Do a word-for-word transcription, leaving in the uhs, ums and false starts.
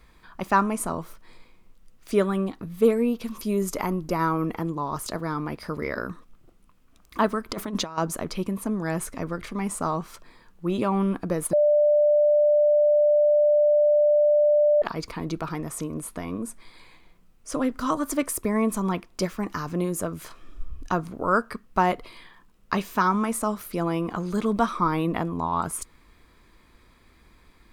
I found myself feeling very confused and down and lost around my career. I've worked different jobs. I've taken some risk. I've worked for myself. We own a business. I kind of do behind the scenes things. So I've got lots of experience on like different avenues of of work, but I found myself feeling a little behind and lost.